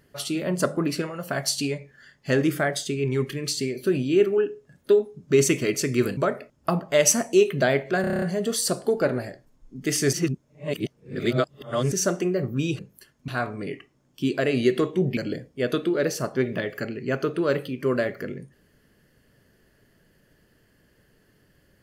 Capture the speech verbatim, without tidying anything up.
चाहिए एंड सबको decent amount of fats चाहिए, हेल्दी फैट्स चाहिए, न्यूट्रिएंट्स चाहिए। तो ये रूल तो बेसिक है, इट्स अ गिवन। बट अब ऐसा एक डाइट प्लान है जो सबको करना है, this is something that we have made कि अरे ये तो तू कर ले, या तो तू अरे सात्विक डाइट कर ले, या तो तू अरे कीटो डाइट कर ले।